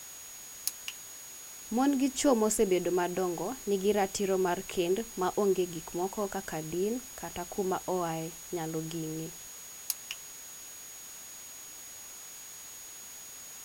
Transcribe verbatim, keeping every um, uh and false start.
Mon gi chwo mosebedo madongo nigi ratiro mar kend ma onge gik moko kaka din kata kuma oaye nyalo geng'e.